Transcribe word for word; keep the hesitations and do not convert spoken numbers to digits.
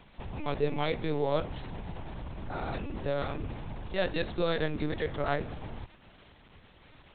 or they might be worse. And um, yeah, just go ahead and give it a try.